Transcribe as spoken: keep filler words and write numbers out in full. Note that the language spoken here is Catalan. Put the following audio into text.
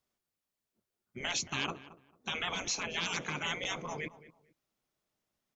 Més tard també va ensenyar a l'Acadèmia Provincial.